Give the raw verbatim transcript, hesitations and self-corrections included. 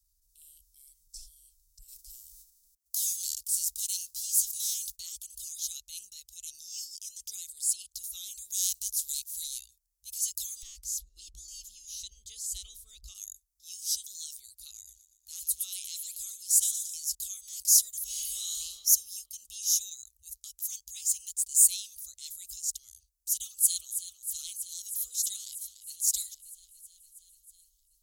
CarMax is putting peace of mind back in car shopping by putting you in the driver's seat to find a ride that's right for you. Because at CarMax, we believe you shouldn't just settle for a car. You should love your car. That's why every car we sell is CarMax certified quality, so you can be sure, with upfront pricing that's the same for every customer. So don't settle. Find love at first drive and start